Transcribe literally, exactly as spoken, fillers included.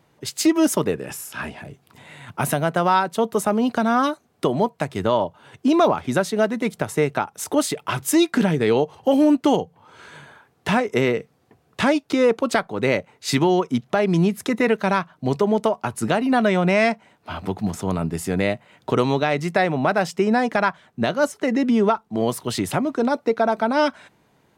七分袖です。はいはい。朝方はちょっと寒いかなと思ったけど、今は日差しが出てきたせいか少し暑いくらいだよ。あ、本当。体、えー、体型ポチャコで脂肪をいっぱい身につけてるからもともと暑がりなのよね。まあ僕もそうなんですよね。衣替え自体もまだしていないから長袖デビューはもう少し寒くなってからかな。